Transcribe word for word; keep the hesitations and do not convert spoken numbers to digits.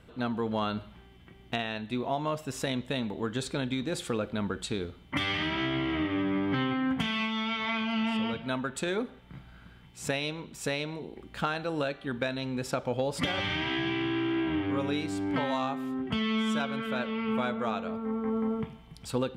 number one and do almost the same thing, but we're just gonna do this for lick number two. So lick number two, same, same kind of lick. You're bending this up a whole step. Release, pull off, seventh fret vibrato. So lick